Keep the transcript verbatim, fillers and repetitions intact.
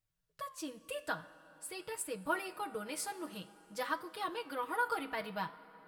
ତ ଚିନ୍ତିତ? ସେଇଟା ସେଭଳି ଏକ ଡୋନେସନ୍ ନୁହେଁ ଯାହାକୁ କି ଆମେ ଗ୍ରହଣ କରିପାରିବା।